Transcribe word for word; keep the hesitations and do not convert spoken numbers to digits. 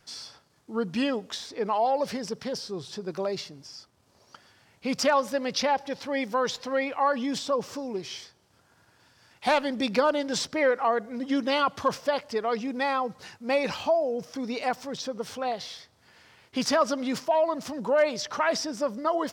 rebukes in all of his epistles to the Galatians. He tells them in chapter three, verse three, are you so foolish? Having begun in the Spirit, are you now perfected? Are you now made whole through the efforts of the flesh? He tells them, you've fallen from grace. Christ is of no